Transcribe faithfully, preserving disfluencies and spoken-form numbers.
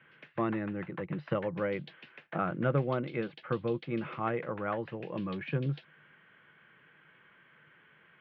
fun in. They can, they can celebrate. Uh, another one is provoking high arousal emotions.